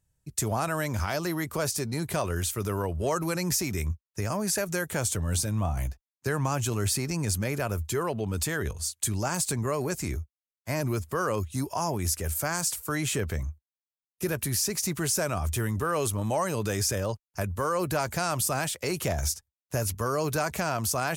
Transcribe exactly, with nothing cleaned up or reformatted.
To honoring highly requested new colors for their award-winning seating, they always have their customers in mind. Their modular seating is made out of durable materials to last and grow with you. And with Burrow, you always get fast, free shipping. Get up to sixty percent off during Burrow's Memorial Day sale at burrow.com slash ACAST. That's burrow.com slash